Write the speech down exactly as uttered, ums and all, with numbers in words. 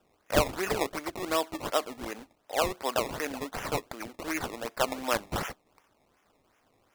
As drilling activity now picks up again, oil production looks set to increase in the coming months.